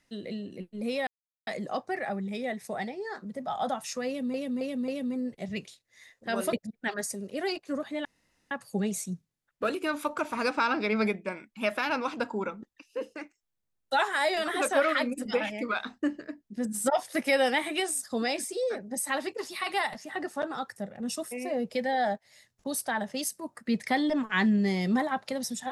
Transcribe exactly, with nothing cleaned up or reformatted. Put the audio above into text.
اللي هي الابر او اللي هي الفوقانيه بتبقى اضعف شويه مية مية مية من الرجل. والله فبفكر مثلا ايه رايك نروح نلعب خماسي؟ بقول لك انا بفكر في حاجه فعلا غريبه جدا، هي فعلا واحده كوره. صح، ايوه انا واحده حاسه كوره حجز بنجيب بقى ضحك يعني. بقى. بالظبط كده نحجز خماسي. بس على فكره في حاجه في حاجه فن اكتر. انا شفت ايه؟ كده بوست على فيسبوك بيتكلم عن ملعب كده، بس مش